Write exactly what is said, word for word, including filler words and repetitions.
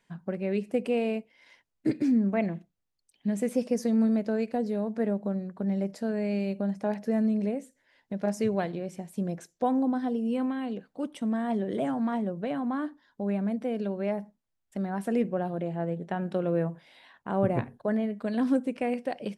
porque viste que, bueno, no sé si es que soy muy metódica yo, pero con, con el hecho de cuando estaba estudiando inglés, me pasó igual. Yo decía, si me expongo más al idioma, lo escucho más, lo leo más, lo veo más, obviamente lo vea, se me va a salir por las orejas de que tanto lo veo. Ahora, con el, con la música esta, es